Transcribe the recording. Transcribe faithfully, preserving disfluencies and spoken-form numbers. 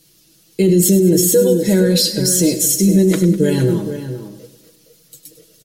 It is in the civil parish of Saint Stephen in Branham.